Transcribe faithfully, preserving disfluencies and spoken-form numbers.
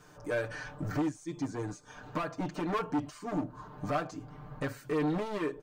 uh, these citizens. But it cannot be true that if a mere